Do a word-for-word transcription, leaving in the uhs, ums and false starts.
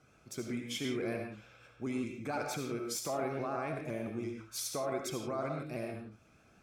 to beat you. And we got to the starting line and we started to run, and